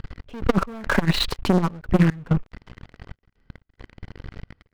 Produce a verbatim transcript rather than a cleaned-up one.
People who are cursed do not look behind them.